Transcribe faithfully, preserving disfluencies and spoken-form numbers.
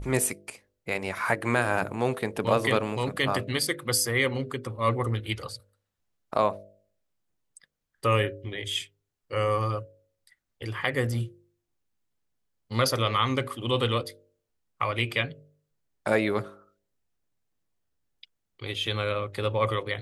تتمسك يعني حجمها ممكن تبقى اصغر، ممكن ممكن ممكن اه. تتمسك، بس هي ممكن تبقى اكبر من الايد اصلا. اه. طيب ماشي. أه الحاجة دي مثلا عندك في الأوضة دلوقتي، حواليك يعني. ايوه. ماشي، أنا كده بقرب يعني.